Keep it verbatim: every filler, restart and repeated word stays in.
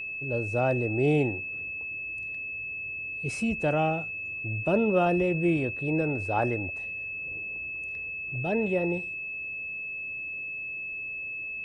लज़ालिमीन। इसी तरह बन वाले भी यकीनन जालिम थे। बन यानी